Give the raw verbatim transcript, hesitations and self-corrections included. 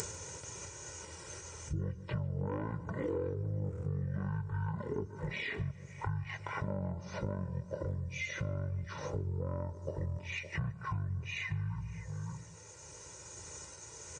constituency.